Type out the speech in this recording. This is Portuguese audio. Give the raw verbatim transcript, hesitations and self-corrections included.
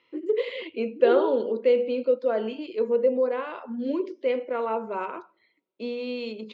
Então, o tempinho que eu tô ali, eu vou demorar muito tempo pra lavar, e